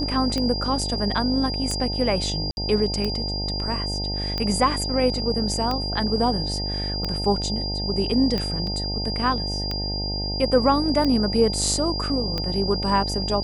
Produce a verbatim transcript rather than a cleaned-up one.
counting the cost of an unlucky speculation, irritated, depressed, exasperated with himself and with others, with the fortunate, with the indifferent, with the callous. Yet the wrong done him appeared so cruel that he would perhaps have dropped